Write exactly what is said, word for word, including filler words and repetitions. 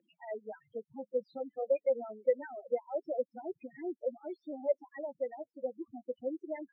อยากจะพูดเป็นschon vorweggenommen, genau. Der Autor ist weit gereist, um euch hier heute aller Verlauf zu der Buchmesse kennenzulernen